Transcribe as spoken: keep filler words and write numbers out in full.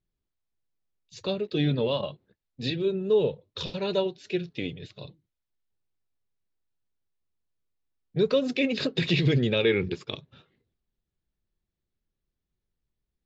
スカールというのは、自分の体をつけるっていう意味ですか？ぬか漬けになった気分になれるんですか？